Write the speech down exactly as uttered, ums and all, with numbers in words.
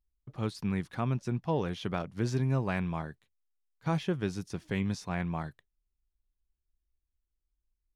Post and leave comments in Polish about visiting a landmark. Kasia visits a famous landmark.